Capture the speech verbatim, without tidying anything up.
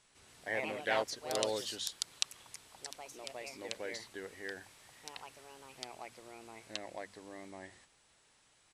I have no doubts it will. It's just no place, no place, no place to do it here. I don't like to ruin my. I don't like to ruin my. I don't like to ruin my.